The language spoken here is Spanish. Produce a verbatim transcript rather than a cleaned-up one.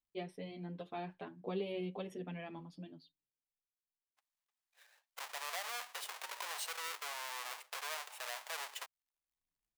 que hace en Antofagasta? ¿Cuál es, cuál es el panorama más o menos? El panorama es un poco conocer eh, la historia de Antofagasta. De hecho,